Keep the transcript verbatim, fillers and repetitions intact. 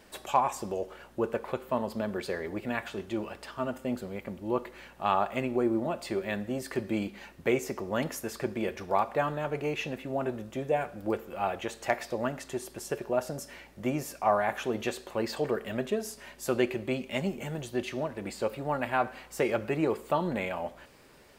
It's possible with the ClickFunnels members area. We can actually do a ton of things, and we can look uh, any way we want to. And these could be basic links. This could be a drop-down navigation if you wanted to do that with uh, just text to links to specific lessons. These are actually just placeholder images, so they could be any image that you want it to be. So if you wanted to have, say, a video thumbnail